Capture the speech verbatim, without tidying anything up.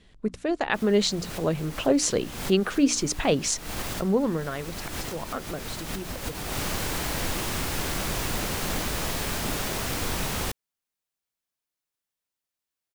With further admonition to follow him closely, he increased his pace, and Wilmer and I were taxed to our utmost to keep up with him.